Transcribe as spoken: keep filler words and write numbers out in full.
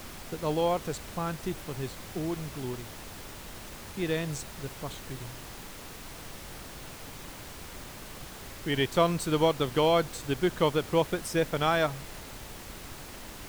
that the Lord has planted for his own glory. Here ends the first reading. We return to the word of God, the book of the prophet Zephaniah.